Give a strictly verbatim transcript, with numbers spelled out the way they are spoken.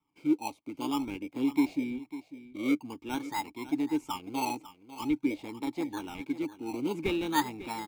ही हॉस्पिटलां मेडिकल केशी एक म्हटल्यार सारकें कितें तें सांगनात आनी पेशंटाचे भलायकेचे पडूनच गेल्ले ना हांकां.